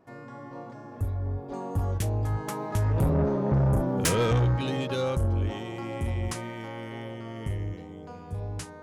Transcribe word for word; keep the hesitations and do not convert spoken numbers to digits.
Ugly duckling.